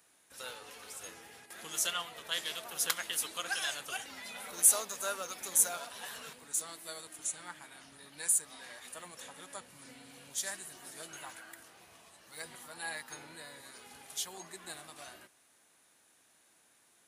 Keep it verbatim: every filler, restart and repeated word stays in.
كل سنة وانت طيب يا دكتور سامح يا سكرة الاناتومي. كل سنة وانت طيب يا دكتور سامح. كل سنة وانت طيب يا دكتور سامح. انا من الناس اللي احترمت حضرتك من مشاهدة الفيديوهات بتاعتك بجد، فانا كان متشوق جدا انا بقى